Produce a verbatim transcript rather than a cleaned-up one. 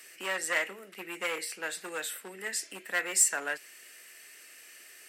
I a zero divideix les dues fulles i travessa les